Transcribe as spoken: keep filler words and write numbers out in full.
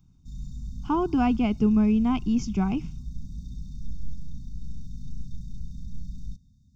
How do I get to Marina East Drive?